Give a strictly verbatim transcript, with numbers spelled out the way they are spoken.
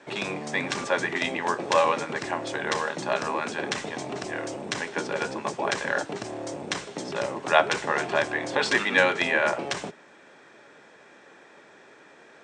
things inside the Houdini workflow, and then they come straight over into Unreal Engine, and you can, you know, make those edits on the fly there. So rapid prototyping, especially if you know the uh,